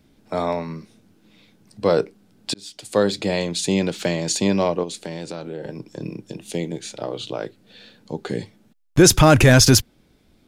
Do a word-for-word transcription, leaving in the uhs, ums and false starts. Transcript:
Um, but just the first game, seeing the fans, seeing all those fans out there in, in, in Phoenix, I was like, okay. This podcast is